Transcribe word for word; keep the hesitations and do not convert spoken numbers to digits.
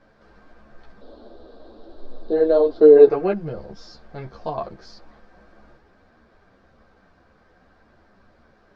They're known for the windmills and clogs.